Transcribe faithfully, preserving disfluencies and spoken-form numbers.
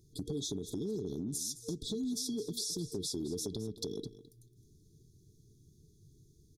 occupation of the islands, a policy of secrecy was adopted.